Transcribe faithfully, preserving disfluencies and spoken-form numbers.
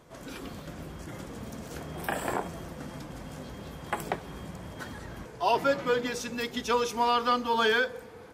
Afet bölgesindeki çalışmalardan dolayı